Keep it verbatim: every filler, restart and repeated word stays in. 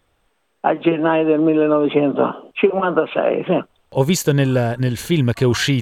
a gennaio del millenovecentocinquantasei. Sì. Ho visto nel, nel film che è uscito